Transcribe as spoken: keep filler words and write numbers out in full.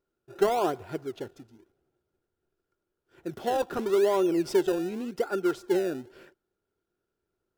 God had rejected you. And Paul comes along and he says, oh, you need to understand